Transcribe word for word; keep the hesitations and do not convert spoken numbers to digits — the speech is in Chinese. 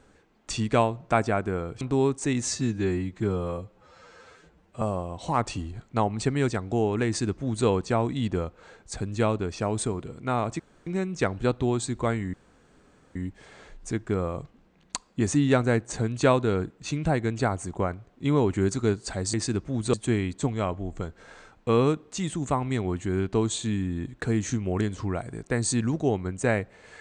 提高大家的更多这一次的一个呃话题。那我们前面有讲过类似的步骤，交易的、成交的、销售的。那今天讲比较多是关于于这个，也是一样在成交的心态跟价值观，因为我觉得这个才是类似的步骤最重要的部分。而技术方面，我觉得都是可以去磨练出来的。但是如果我们在